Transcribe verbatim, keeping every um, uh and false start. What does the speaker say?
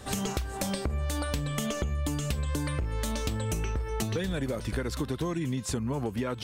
Ben arrivati cari ascoltatori, inizia un nuovo viaggio